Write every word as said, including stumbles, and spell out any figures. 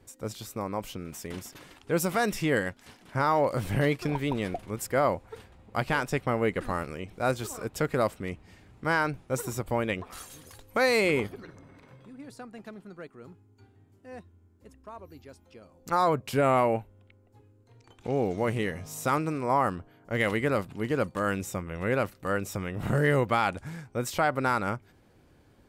That's just not an option, it seems. There's a vent here. How very convenient. Let's go. I can't take my wig, apparently. That's just... It took it off me. Man, that's disappointing. Hey! You hear something coming from the break room? Eh, it's probably just Joe. Oh, Joe. Oh, what here? Sound an alarm. Okay, we gotta we gotta burn something. We gotta burn something real bad. Let's try banana.